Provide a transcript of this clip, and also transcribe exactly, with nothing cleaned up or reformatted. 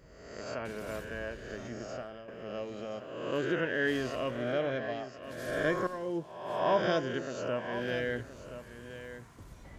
excited about that. You can sign up for those, uh, those different areas of metal hip hop. They throw all kinds of different stuff in there.